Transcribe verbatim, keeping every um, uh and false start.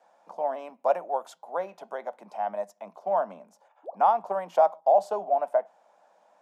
chlorine, but it works great to break up contaminants and chloramines. Non-chlorine shock also won't affect